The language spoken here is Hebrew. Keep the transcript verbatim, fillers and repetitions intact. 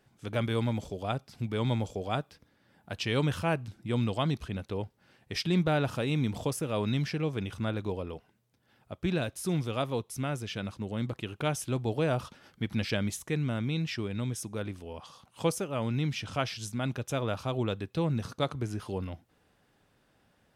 וגם ביום המחרת, וביום המחרת, עד שיום אחד, יום נורא מבחינתו, השלים בעל החיים עם חוסר האונים שלו ונכנע לגורלו. הפיל העצום ורב העוצמה הזה שאנחנו רואים בקרקס לא בורח, מפני שהמסכן מאמין שהוא אינו מסוגל לברוח. חוסר האונים שחש זמן קצר לאחר הולדתו נחקק בזיכרונו.